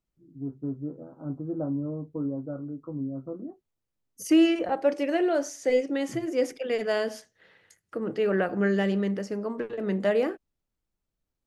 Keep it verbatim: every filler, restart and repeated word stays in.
Después de, antes del año podías darle comida sólida. Sí, a partir de los seis meses, ya es que le das, como te digo, la, como la alimentación complementaria,